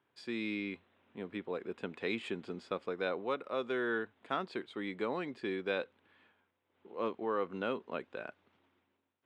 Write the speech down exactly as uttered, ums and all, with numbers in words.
see, you know, people like the Temptations and stuff like that. What other concerts were you going to that uh, were of note like that?